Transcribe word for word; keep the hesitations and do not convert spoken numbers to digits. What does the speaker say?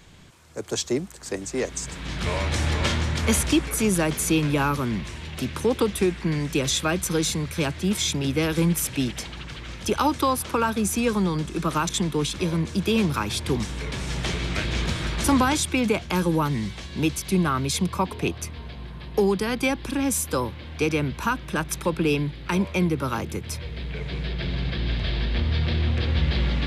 Ob das stimmt, sehen Sie jetzt. Es gibt sie seit zehn Jahren. Die Prototypen der schweizerischen Kreativschmiede Rindspeed. Die Autos polarisieren und überraschen durch ihren Ideenreichtum. Zum Beispiel der R eins mit dynamischem Cockpit. Oder der Presto, der dem Parkplatzproblem ein Ende bereitet.